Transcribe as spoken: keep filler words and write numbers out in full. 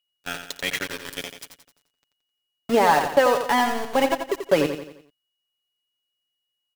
uh, make sure that they're getting it? Yeah, so um, when it comes to sleep,